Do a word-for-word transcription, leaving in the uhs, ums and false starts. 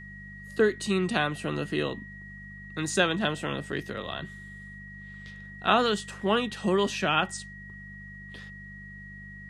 thirteen times from the field and seven times from the free throw line. Out of those twenty total shots,